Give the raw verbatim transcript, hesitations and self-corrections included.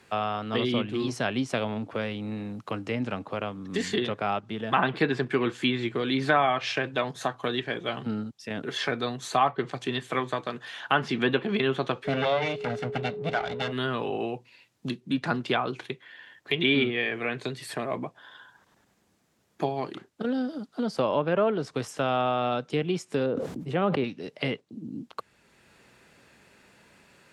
Uh, non lo so, tu? Lisa, Lisa comunque in, col dentro è ancora sì, sì. giocabile. Ma anche ad esempio col fisico, Lisa shredda un sacco la difesa. Mm, sì. Shredda un sacco, infatti viene strausata. Anzi, vedo che viene usata più lei che ad esempio di, di Raiden o di, di tanti altri. Quindi mm. è veramente tantissima roba. Poi non lo, non lo so, overall su questa tier list diciamo che è